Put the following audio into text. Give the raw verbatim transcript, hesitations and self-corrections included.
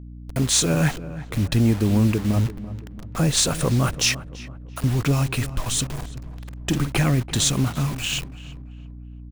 "And, sir," continued the wounded man, "I suffer much, and would like, if possible, to be carried to some house."